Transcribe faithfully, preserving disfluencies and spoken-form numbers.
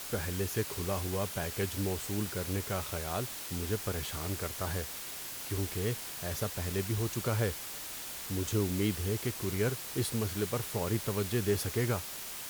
پہلے سے کھلا ہوا پیکیج موصول کرنے کا خیال مجھے پریشان کرتا ہے کیونکہ ایسا پہلے بھی ہو چکا ہے۔ مجھے امید ہے کہ کورئیر اس مسئلے پر فوری توجہ دے سکے گا۔